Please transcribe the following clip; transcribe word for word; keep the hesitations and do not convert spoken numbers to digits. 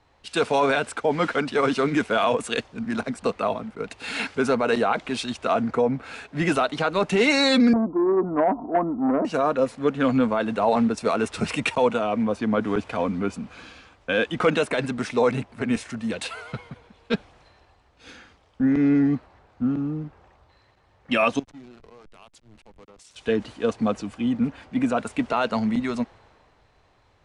ich vorwärts komme, könnt ihr euch ungefähr ausrechnen, wie lange es noch dauern wird, bis wir bei der Jagdgeschichte ankommen. Wie gesagt, ich hatte noch Themen, noch und noch. Ja, das wird hier noch eine Weile dauern, bis wir alles durchgekaut haben, was wir mal durchkauen müssen. Äh, ihr könnt das Ganze beschleunigen, wenn ihr studiert. hm, hm. Ja, so viel äh, dazu. Ich hoffe, das stellt dich erstmal zufrieden. Wie gesagt, es gibt da halt noch ein Video. So